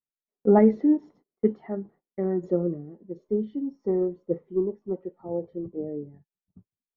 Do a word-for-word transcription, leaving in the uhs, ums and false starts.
Licensed to Tempe, Arizona, the station serves the Phoenix metropolitan area.